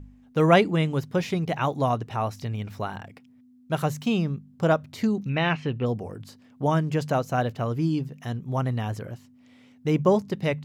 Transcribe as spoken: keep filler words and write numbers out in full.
The right wing was pushing to outlaw the Palestinian flag. Mechazkim put up two massive billboards, one just outside of Tel Aviv and one in Nazareth. They both depict